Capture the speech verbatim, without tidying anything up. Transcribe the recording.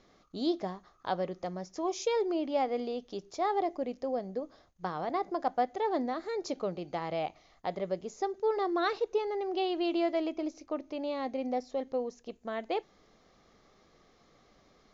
ಈಗ ಅವರು ತಮ್ಮ ಸೋಷಿಯಲ್ ಮೀಡಿಯಾದಲ್ಲಿ ಕಿಚ್ಚ ಅವರ ಕುರಿತು ಒಂದು ಭಾವನಾತ್ಮಕ ಪತ್ರವನ್ನು ಹಂಚಿಕೊಂಡಿದ್ದಾರೆ. ಅದರ ಬಗ್ಗೆ ಸಂಪೂರ್ಣ ಮಾಹಿತಿಯನ್ನು ನಿಮಗೆ ಈ ವಿಡಿಯೋದಲ್ಲಿ ತಿಳಿಸಿಕೊಡ್ತೀನಿ. ಆದ್ದರಿಂದ ಸ್ವಲ್ಪವೂ ಸ್ಕಿಪ್ ಮಾಡದೆ